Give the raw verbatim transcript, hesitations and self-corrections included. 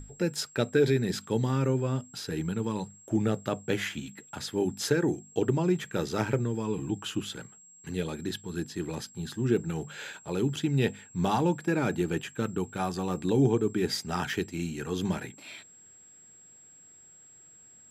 Otec Kateřiny z Komárova se jmenoval Kunata Pešík a svou dceru od malička zahrnoval luxusem. Měla k dispozici vlastní služebnou, ale upřímně málo která děvečka dokázala dlouhodobě snášet její rozmary.